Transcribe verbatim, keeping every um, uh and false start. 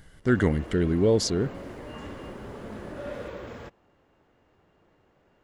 They're going fairly well, sir.